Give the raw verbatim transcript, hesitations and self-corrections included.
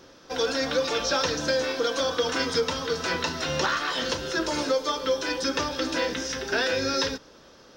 C'est bon, novembre,